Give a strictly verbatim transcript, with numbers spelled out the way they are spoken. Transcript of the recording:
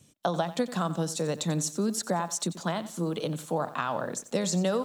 electric composter that turns food scraps to plant food in four hours. There's no